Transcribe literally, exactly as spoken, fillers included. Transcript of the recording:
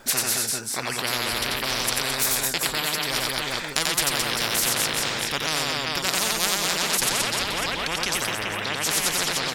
Every time I hear that. But, um, but that's